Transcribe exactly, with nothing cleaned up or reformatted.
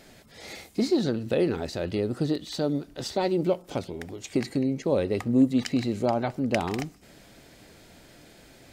This is a very nice idea because it's um, a sliding block puzzle which kids can enjoy. They can move these pieces round up and down.